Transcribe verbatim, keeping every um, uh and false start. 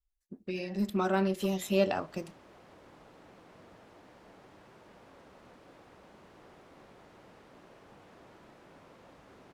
بتتمرني فيها خيل او كده؟